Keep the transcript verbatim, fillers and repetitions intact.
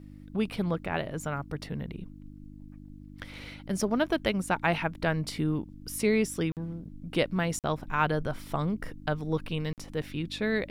we can look at it as an opportunity. And so one of the things that I have done to seriously get myself out of the funk of looking into the future